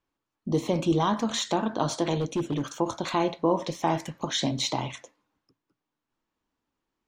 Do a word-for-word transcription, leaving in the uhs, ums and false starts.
De ventilator start als de relatieve luchtvochtigheid boven de vijftig procent stijgt.